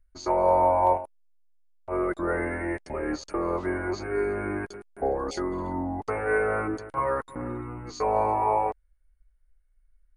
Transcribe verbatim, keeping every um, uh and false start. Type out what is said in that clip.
So, a great place to visit for Horseshoe Bend, Arkansas.